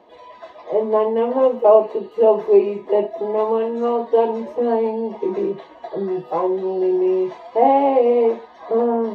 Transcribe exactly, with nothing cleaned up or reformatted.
And I never felt it so free that no one was done trying to be, and finally me, hey, uh,